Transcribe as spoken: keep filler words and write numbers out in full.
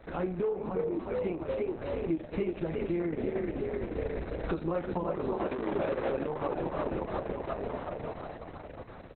I know how you think. You think like Gary. Because my father was like that. I know how to.